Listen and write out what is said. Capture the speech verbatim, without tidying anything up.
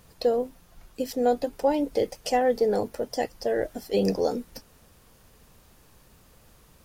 though, if not appointed Cardinal Protector of England.